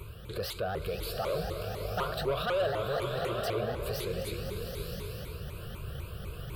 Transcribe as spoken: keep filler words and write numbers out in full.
The Stargate style, back to a higher level in the containment facility.